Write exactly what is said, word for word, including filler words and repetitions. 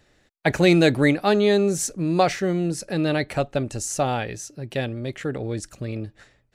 I clean the green onions, mushrooms, and then I cut them to size. Again, make sure to always clean